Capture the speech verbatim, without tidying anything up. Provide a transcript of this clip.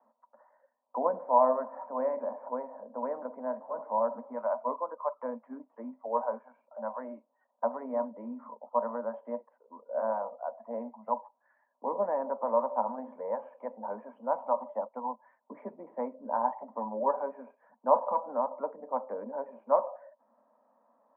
Going forward, the way, the way the way I'm looking at it, going forward, Michaela, if we're going to cut down two, three, four houses, and every every M D, whatever their state uh, at the time comes up, we're going to end up a lot of families less getting houses, and that's not acceptable. We should be fighting, asking for more houses, not cutting, not looking to cut down houses, not